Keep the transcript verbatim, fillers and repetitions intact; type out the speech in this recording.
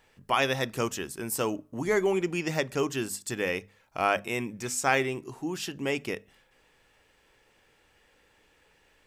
by the head coaches. And so we are going to be the head coaches today uh, in deciding who should make it.